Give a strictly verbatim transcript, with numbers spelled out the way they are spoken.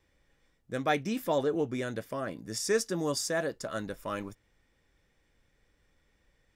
then by default it will be undefined. The system will set it to undefined with